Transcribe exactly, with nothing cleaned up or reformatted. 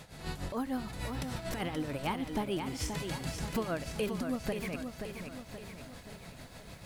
Oro, oro para L'Oréal París, por El Dúo Perfecto.